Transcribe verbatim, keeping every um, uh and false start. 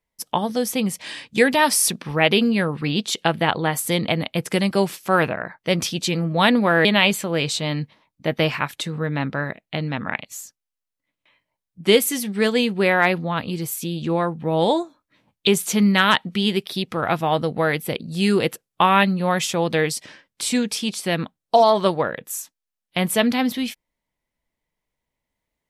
all those things. You're now spreading your reach of that lesson, and it's going to go further than teaching one word in isolation that they have to remember and memorize. This is really where I want you to see your role, is to not be the keeper of all the words, that you, it's on your shoulders to teach them all the words. And sometimes we